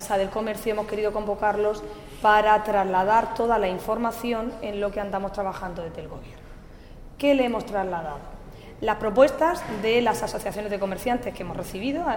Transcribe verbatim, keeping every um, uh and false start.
del Comercio hemos querido convocarlos para trasladar toda la información en lo que andamos trabajando desde el Gobierno. ¿Qué le hemos trasladado? Las propuestas de las asociaciones de comerciantes que hemos recibido,